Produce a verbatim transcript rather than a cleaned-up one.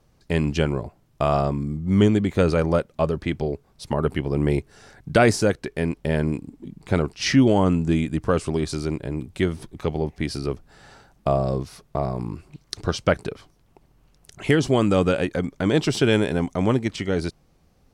in general, um, mainly because I let other people, smarter people than me, dissect and, and kind of chew on the, the press releases and, and give a couple of pieces of of um, perspective. Here's one, though, that I, I'm, I'm interested in, and I'm, I want to get you guys'